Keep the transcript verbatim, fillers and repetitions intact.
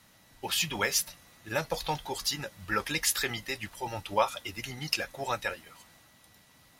Au sud-ouest, l'importante courtine bloque l'extrémité du promontoire et délimite la cour intérieure.